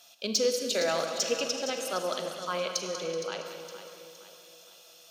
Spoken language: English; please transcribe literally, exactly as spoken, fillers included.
into this material, take it to the next level, and apply it to your daily life.